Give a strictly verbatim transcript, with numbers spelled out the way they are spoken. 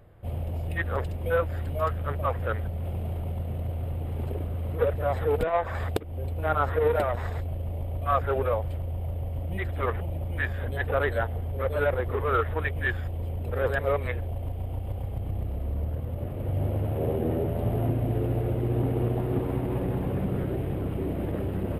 Speed of twelve knots an often. Ventana Seguridad, Ventana Seguridad. Ah, seguro. Victor, please, next arena. Repeller recover, fully please. Red M dos mil.